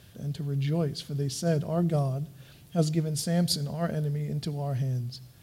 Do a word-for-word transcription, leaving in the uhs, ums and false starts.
and to rejoice, for they said, our God has given Samson, our enemy, into our hands,